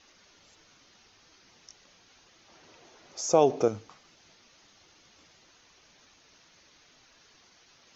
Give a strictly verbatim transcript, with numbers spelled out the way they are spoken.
салта